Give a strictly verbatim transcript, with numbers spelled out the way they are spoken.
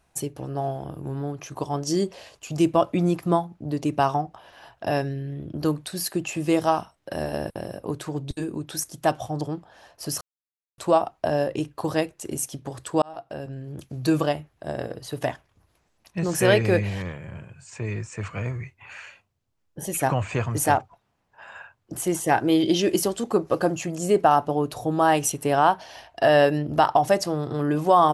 C'est pendant le moment où tu grandis, tu dépends uniquement de tes parents. Euh, donc tout ce que tu verras euh, autour d'eux ou tout ce qu'ils t'apprendront, ce sera toi euh, est correct et ce qui pour toi euh, devrait euh, se faire. Et Donc c'est vrai que c'est, c'est, c'est vrai, oui. c'est Je ça, confirme c'est ça. ça. C'est ça, mais et, je, et surtout que, comme tu le disais par rapport au trauma, et cetera, euh, bah, en fait, on, on le voit, hein,